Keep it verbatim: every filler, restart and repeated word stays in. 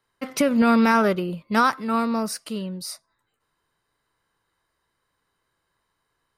Objective normality, not normal schemes.